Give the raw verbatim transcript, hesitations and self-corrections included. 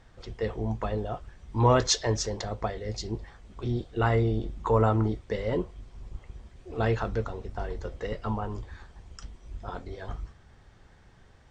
Kita umpai la merge and center pai le chin i lai column ni pen lai khabe kang kita ri to te aman adia